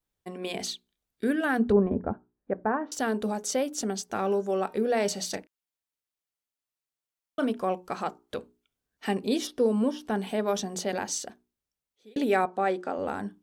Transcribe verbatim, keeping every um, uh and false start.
mies. Yllään tunika ja päässään tuhatseitsemänsataaluvulla yleisössä kolmikolkkahattu. Hän istuu mustan hevosen selässä, hiljaa paikallaan,